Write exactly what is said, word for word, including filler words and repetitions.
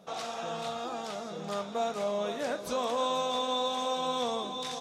من برای تو